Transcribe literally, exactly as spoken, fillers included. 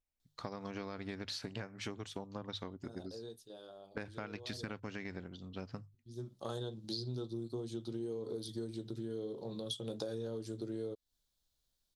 Kalan hocalar gelirse, gelmiş olursa onlarla sohbet Ha, ederiz. evet ya, hocalar Rehberlikçi var ya. Serap Hoca gelir bizim zaten. Bizim aynen, bizim de Duygu Hoca duruyor, Özge Hoca duruyor, ondan sonra Derya Hoca duruyor.